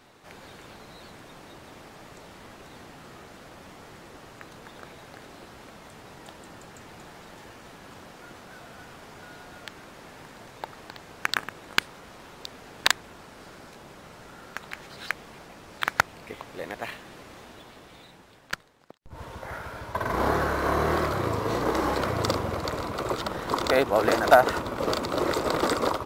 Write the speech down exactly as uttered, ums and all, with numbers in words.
Oke, beli na ta. Oke, beli na ta.